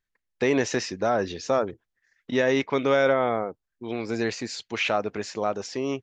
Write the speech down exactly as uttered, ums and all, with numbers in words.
Tem necessidade, sabe? E aí, quando era uns exercícios puxados pra esse lado assim,